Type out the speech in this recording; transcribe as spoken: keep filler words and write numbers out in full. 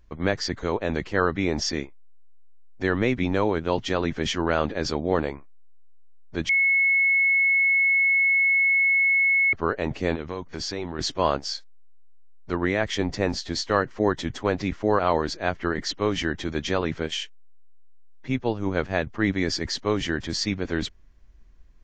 of Mexico and the Caribbean Sea. There may be no adult jellyfish around as a warning. The and can evoke the same response. The reaction tends to start four to twenty-four hours after exposure to the jellyfish. People who have had previous exposure to sea bathers